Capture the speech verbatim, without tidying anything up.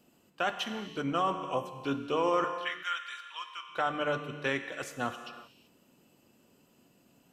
Touching the knob of the door triggers this Bluetooth camera to take a snapshot.